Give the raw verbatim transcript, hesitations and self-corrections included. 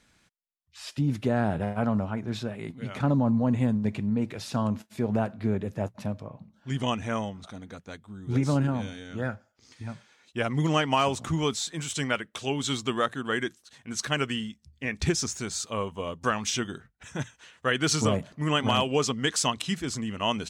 Steve Gadd. I don't know how there's a, yeah. you count them on one hand that can make a song feel that good at that tempo. Levon Helms kind of got that groove. Levon Helms. Yeah. Yeah. yeah. yeah. Yeah, Moonlight Miles, cool. It's interesting that it closes the record, right? It, and it's kind of the antithesis of uh, Brown Sugar, right? This is right. a Moonlight right. Mile was a mix song. Keith isn't even on this